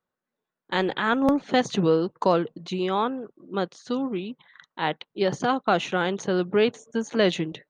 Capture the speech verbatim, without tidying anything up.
An annual festival called Gion Matsuri at Yasaka Shrine celebrates this legend.